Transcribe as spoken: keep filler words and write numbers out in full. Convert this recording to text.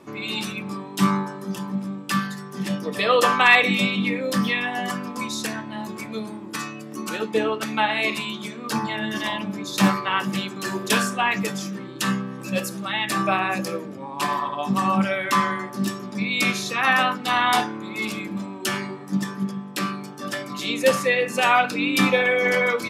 be moved. We'll build a mighty union, we shall not be moved. We'll build a mighty union and we shall not be moved. Just like a tree that's planted by the water, we shall not be moved. Jesus is our leader, we